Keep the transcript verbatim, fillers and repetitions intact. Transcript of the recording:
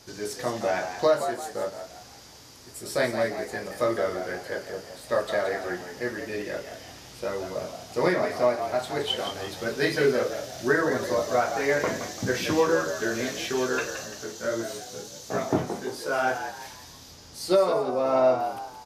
to this comeback. Plus, it's the it's the same leg that's in the photo that, that starts out every every video. So uh, so anyway, so I, I switched on these, but these are the rear ones right there. They're shorter. They're an inch shorter. Put those front ones this side. So. Uh,